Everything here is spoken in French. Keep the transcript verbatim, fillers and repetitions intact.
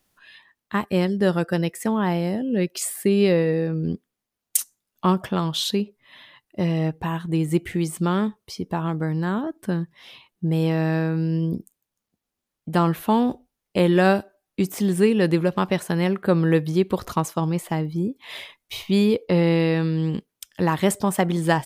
à elle, de reconnexion à elle, qui s'est, hem, enclenchée, heu, par des épuisements puis par un burn-out. Mais, hem, dans le fond, elle a utilisé le développement personnel comme levier pour transformer sa vie. Puis, hem, la responsabilisation